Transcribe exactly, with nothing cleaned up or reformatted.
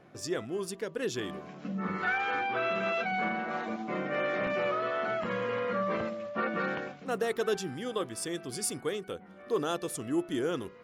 Zia Música Brejeiro. Na década de mil novecentos e cinquenta, Donato assumiu o piano